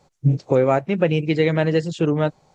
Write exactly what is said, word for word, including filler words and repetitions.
कोई बात नहीं, पनीर की जगह मैंने जैसे शुरू में